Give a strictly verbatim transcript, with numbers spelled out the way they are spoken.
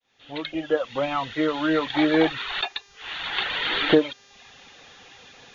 We'll get that brown here real good.